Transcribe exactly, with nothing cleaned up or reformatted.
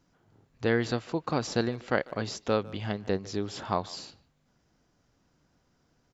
there is a food court selling Fried Oyster behind Denzil's house